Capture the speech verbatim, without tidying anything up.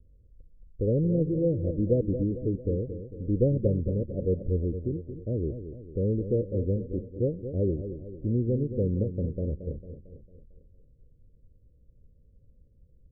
প্ৰাণ নাজিৰে হাবিবা বিবিৰ সৈতে বিবাহ বান্ধোনত আবদ্ধ হৈছিল আৰু তেওঁলোকৰ এজন পুত্ৰ আৰু তিনিজনী কন্যা সন্তান আছে।